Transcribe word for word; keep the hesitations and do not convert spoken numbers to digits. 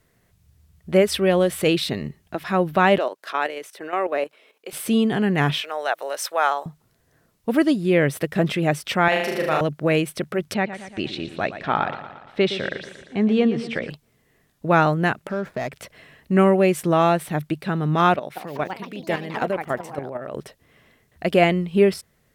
This realization of how vital cod is to Norway is seen on a national level as well. Over the years, the country has tried to develop ways to protect species like cod, fishers, and the industry. While not perfect, Norway's laws have become a model for what can be done in other parts of the world. Again, here's